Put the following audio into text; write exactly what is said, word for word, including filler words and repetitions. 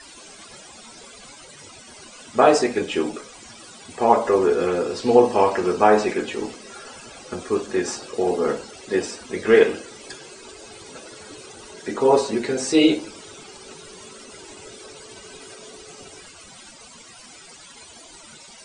bicycle tube, part of a, a small part of a bicycle tube, and put this over this the grill, because you can see